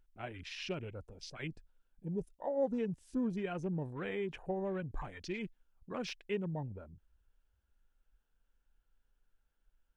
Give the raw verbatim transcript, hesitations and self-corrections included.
I shuddered at the sight, and with all the enthusiasm of rage, horror, and piety, rushed in among them.